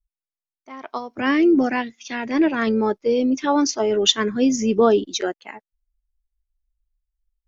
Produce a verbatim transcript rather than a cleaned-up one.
در آبرنگ با رقیق کردن رنگماده میتوان سایه روشنهای زیبایی ایجاد کرد.